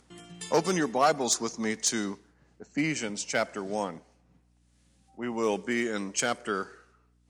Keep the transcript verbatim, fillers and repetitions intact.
Open your Bibles with me to Ephesians chapter one. We will be in chapter